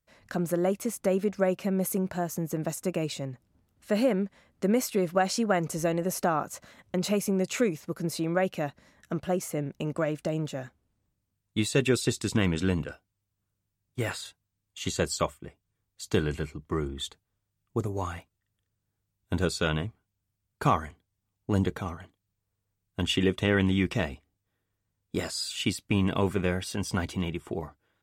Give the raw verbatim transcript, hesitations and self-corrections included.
comes the latest David Raker missing persons investigation. For him, the mystery of where she went is only the start, and chasing the truth will consume Raker and place him in grave danger. You said your sister's name is Linda? Yes, she said softly, still a little bruised. With a Y. And her surname? Karin. Linda Karin. And she lived here in the U K? Yes, she's been over there since nineteen eighty-four.